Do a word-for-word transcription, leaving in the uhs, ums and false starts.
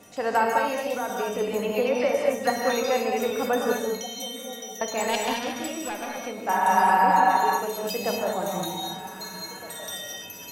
शरद आपका ये पूरा अपडेट लेने के लिए प्रेस को लेकर नेगेटिव खबर जरूर कहना है कि ज़्यादा चिंता